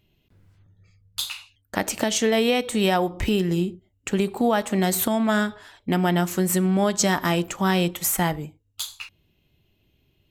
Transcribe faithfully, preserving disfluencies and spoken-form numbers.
Katika shule yetu ya upili tulikuwa tunasoma na mwanafunzi mmoja aitwaye Tusabe.